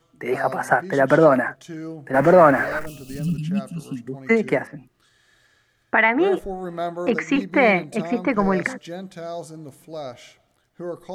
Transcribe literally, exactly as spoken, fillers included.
Te deja pasar, te la perdona. Te la perdona. ¿Ustedes qué hacen? Para mí existe, existe como el